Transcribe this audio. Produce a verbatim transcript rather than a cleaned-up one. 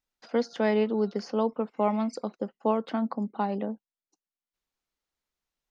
Frustrated with the slow performance of the Fortran compiler.